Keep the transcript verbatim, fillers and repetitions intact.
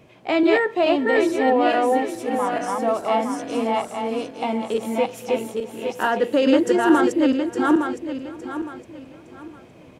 And you're paying this for sixty months, so and it's and it's sixty. Uh, the payment is monthly payment, monthly payment, monthly payment.